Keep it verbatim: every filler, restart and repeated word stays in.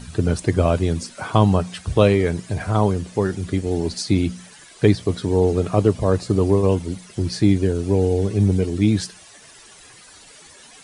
domestic audience, how much play and, and how important people will see Facebook's role in other parts of the world. We, we see their role in the Middle East.